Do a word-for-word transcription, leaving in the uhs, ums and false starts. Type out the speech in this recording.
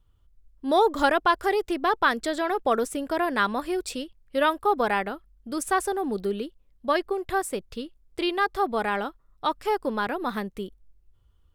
ମୋ ଘର ପାଖରେ ଥିବା ପାଞ୍ଚ ଜଣ ପଡ଼ୋଶୀଙ୍କର ନାମ ହେଉଛି ରଙ୍କ ବରାଡ଼, ଦୁଶାସନ ମୁଦୁଲି, ବୈକୁଣ୍ଠ ସେଠୀ, ତ୍ରିନାଥ ବରାଳ, ଅକ୍ଷୟ କୁମାର ମହାନ୍ତି ।